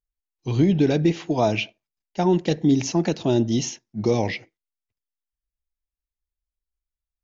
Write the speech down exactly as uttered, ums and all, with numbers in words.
Rue de l'Abbé Fourage, quarante-quatre mille cent quatre-vingt-dix Gorges